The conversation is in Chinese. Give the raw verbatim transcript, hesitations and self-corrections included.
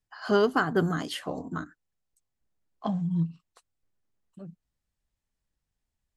合法的买球嘛。哦，